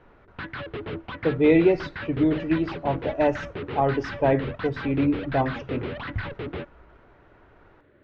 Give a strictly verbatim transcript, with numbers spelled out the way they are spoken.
The various tributaries of the Esk are described proceeding downstream.